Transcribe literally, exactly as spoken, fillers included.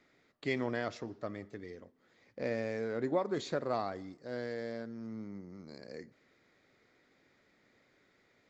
che non è assolutamente vero. Eh, riguardo ai serrai, ehm,